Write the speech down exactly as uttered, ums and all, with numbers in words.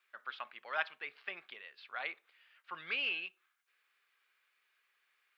for some people, or that's what they think it is, right? For me,